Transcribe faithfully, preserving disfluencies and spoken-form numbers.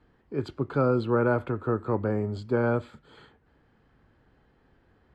It's because right after Kurt Cobain's death,